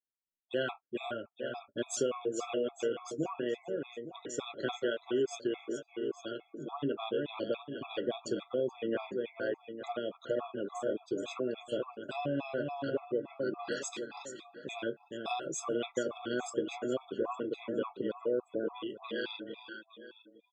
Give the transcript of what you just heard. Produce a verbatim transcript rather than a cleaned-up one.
Yeah, yeah, yeah. And so it's uh, it's one thing. It's I kind of got used to it. It's uh, kind of thing about you know, I got to the building, I think I think I stopped cutting and stuff to the point that I don't go for the best. Yeah, so I got asked and up to the front of the forefront. Yeah, yeah, yeah.